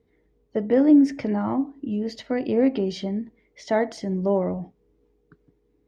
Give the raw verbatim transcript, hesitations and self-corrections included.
The Billings Canal, used for irrigation, starts in Laurel.